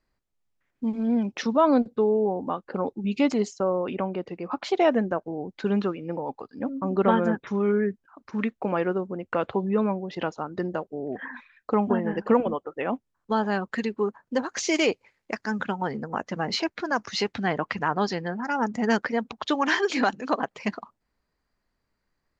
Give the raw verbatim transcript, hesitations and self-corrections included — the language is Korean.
음, 주방은 또 막 그런 위계 질서 이런 게 되게 확실해야 된다고 들은 적이 있는 것 같거든요. 안 음, 그러면 맞아, 불, 불 있고 막 이러다 보니까 더 위험한 곳이라서 안 된다고 그런 거 있는데 맞아요. 그런 건 어떠세요? 맞아요. 그리고, 근데 확실히 약간 그런 건 있는 것 같아요. 만약 셰프나 부셰프나 이렇게 나눠지는 사람한테는 그냥 복종을 하는 게 맞는 것 같아요.